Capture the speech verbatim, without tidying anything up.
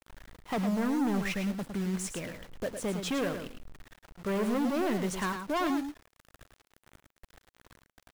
had no notion of being scared, but said cheerily, "Bravely there, this half won."